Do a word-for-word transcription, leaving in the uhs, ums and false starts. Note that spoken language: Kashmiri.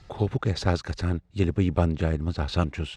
خوفُک احساس گژھان ییٚلہ بہٕ بند جاین منٛز آسان چھُس۔